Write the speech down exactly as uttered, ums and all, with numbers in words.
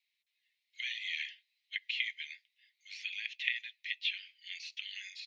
where a Cuban with the left-handed pitcher on Stones